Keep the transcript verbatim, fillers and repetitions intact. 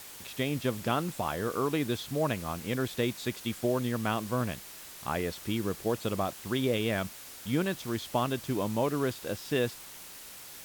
Exchange of gunfire early this morning on Interstate sixty-four near Mount Vernon. I S P reports at about three a.m. units responded to a motorist assist